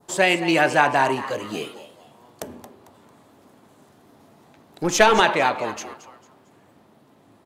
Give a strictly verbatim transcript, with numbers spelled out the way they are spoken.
હુસૈનની આઝાદારી કરીએ. હું શા માટે આ કહું છું?